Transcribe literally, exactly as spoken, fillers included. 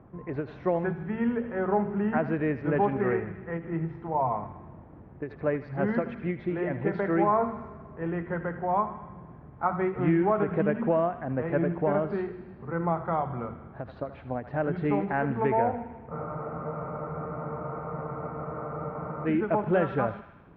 is as strong Cette ville est remplie as it is de legendary. Beauté et d'histoire. This place has Vu such beauty and history. Et les Québécois avaient you, the Québécois and the Québécoises, have such vitality and vigor. The, a pleasure